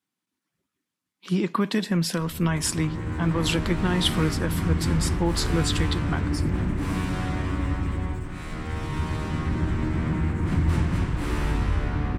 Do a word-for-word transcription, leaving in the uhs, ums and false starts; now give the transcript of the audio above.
He acquitted himself nicely and was recognized for his efforts in Sports Illustrated magazine.